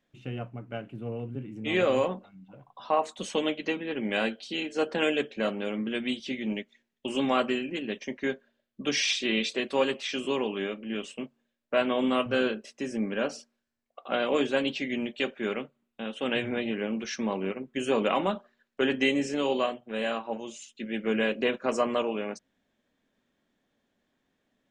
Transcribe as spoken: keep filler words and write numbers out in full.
Bir şey yapmak belki zor olabilir. İzin Yo, alamayınca. hafta sonu gidebilirim ya ki zaten öyle planlıyorum. Böyle bir iki günlük. Uzun vadeli değil de çünkü duş işi, işte tuvalet işi zor oluyor biliyorsun. Ben onlarda titizim biraz. E, O yüzden iki günlük yapıyorum. E, Sonra Hı hı. evime geliyorum, duşumu alıyorum. Güzel oluyor ama böyle denizin olan veya havuz gibi böyle dev kazanlar oluyor